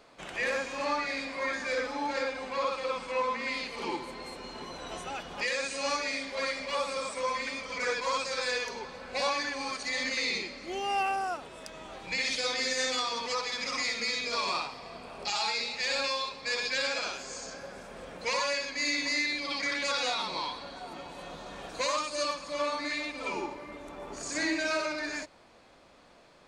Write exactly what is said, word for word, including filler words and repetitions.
Der Sohn queste ruhe tu posso sfomito. Der Sohn in cui posso sfomito prepotere Hollywood i mi. Ništa mi nemamo protiv drugih mitova, ali evo večeras, kojem mi mitu pripadamo? Kosovskom mitu, svi narodi